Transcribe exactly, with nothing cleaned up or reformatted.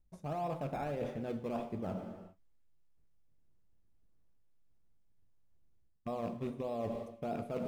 بس هعرف اتعايش هناك براحتي بقى. اه بالظبط. ف-